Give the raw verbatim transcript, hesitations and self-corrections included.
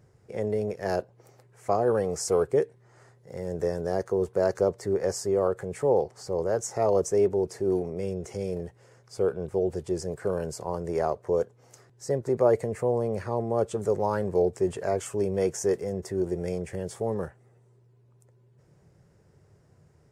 ending at firing circuit, and then that goes back up to S C R control. So that's how it's able to maintain certain voltages and currents on the output, simply by controlling how much of the line voltage actually makes it into the main transformer.